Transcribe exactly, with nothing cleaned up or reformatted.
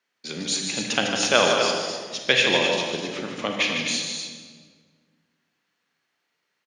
organisms contain cells specialized for different functions.